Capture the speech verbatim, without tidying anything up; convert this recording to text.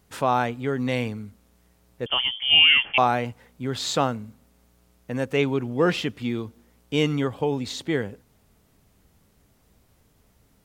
your name, that they would glorify your Son, and that they would worship you in your Holy Spirit.